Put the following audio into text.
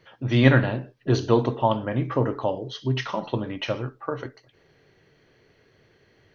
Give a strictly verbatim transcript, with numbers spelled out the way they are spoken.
The Internet is built upon many protocols which complement each other perfectly.